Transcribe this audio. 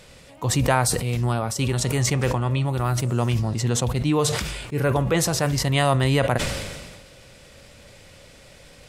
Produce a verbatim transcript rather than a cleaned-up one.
cositas eh, nuevas, ¿sí? Que no se queden siempre con lo mismo, que no hagan siempre lo mismo. Dice, los objetivos y recompensas se han diseñado a medida para